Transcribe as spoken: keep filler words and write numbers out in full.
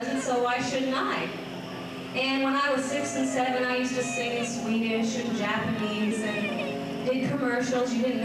and so why shouldn't I? And when I was six and seven, I used to sing in Swedish and Japanese and did commercials. You didn't